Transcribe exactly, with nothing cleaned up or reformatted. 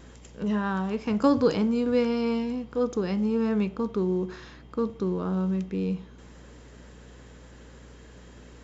ya you can go to anywhere go to anywhere may go to go to uh maybe